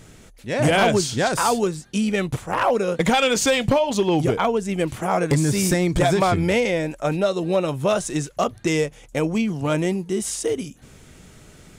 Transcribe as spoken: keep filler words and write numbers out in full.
Yeah, yes, I was, yes. I was even prouder. And kind of the same pose a little yo, bit. I was even prouder to in the see same that my man, another one of us, is up there, and we running this city.